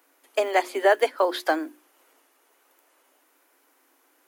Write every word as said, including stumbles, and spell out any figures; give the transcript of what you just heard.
en la ciudad de Houston.